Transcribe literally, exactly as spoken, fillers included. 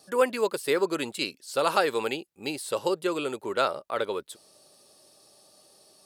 అటువంటి ఒక సేవ గురించి సలహా ఇవ్వమని మీ సహోద్యోగులను కూడా అడగవచ్చు.